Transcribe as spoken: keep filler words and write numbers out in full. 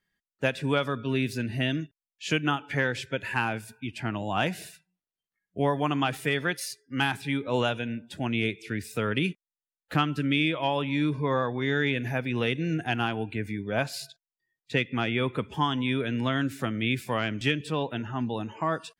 that whoever believes in him should not perish but have eternal life. Or one of my favorites, Matthew eleven, twenty-eight through thirty. Come to me, all you who are weary and heavy laden, and I will give you rest. Take my yoke upon you and learn from me, for I am gentle and humble in heart,